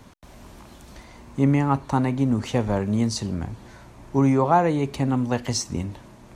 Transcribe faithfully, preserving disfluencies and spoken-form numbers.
Imi aṭṭan-agi n ukabar n yinselmen ur yuɣ ara yakan amḍiq-is din.